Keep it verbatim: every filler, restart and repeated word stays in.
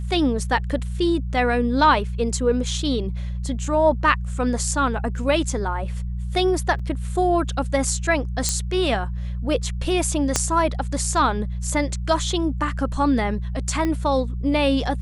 things that could feed their own life into a machine to draw back from the sun a greater life, things that could forge of their strength a spear, which, piercing the side of the sun, sent gushing back upon them a tenfold, nay, a